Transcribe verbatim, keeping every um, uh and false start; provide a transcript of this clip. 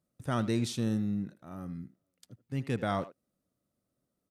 foundation, um, think about